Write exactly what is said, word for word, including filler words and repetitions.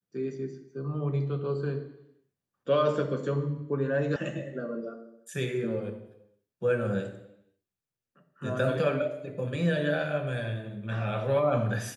Sí, sí, es, es muy bonito todo ese, toda esta cuestión culinaria, la verdad. Sí, o- bueno, de, de No, está tanto bien. hablar de comida ya me, me agarró hambre.